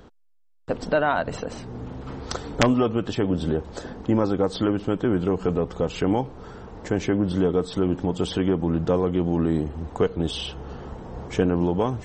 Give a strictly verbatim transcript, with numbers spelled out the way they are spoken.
და რა არის ეს? ნამდვილად მეტი შეგვიძლია. იმაზე გაცილებით მეტი, ვიდრე ვხედავთ გარშემო. ჩვენ შეგვიძლია გაცილებით მოწესრიგებული, დალაგებული ქვეყნის მშენებლობა.